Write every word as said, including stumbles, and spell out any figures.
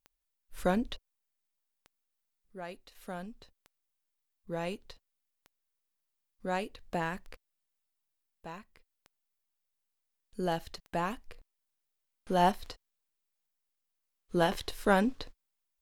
front, right front, right, right back, back, left back, left, left front,